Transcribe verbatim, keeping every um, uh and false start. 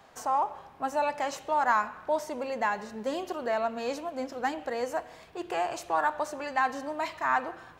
só, mas ela quer explorar possibilidades dentro dela mesma, dentro da empresa, e quer explorar possibilidades no mercado